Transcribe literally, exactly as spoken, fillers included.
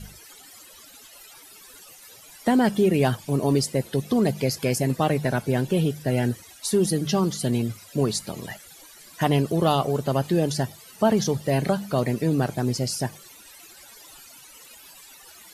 Tämä kirja on omistettu tunnekeskeisen pariterapian kehittäjän Susan Johnsonin muistolle. Hänen uraa uurtava työnsä parisuhteen rakkauden ymmärtämisessä